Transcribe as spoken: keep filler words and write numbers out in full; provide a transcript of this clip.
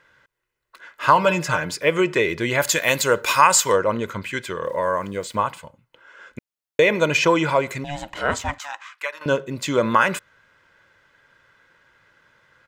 How many times every day do you have to enter a password on your computer or on your smartphone? Today I'm going to show you how you can use a password to get in a, into a mindful